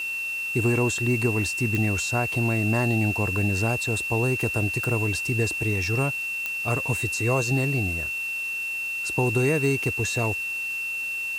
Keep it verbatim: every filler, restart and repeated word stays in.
Įvairaus lygio valstybiniai užsakymai, menininkų organizacijos palaikė tam tikrą valstybės priežiūrą ar oficiozinę liniją. Spaudoje veikė pusiau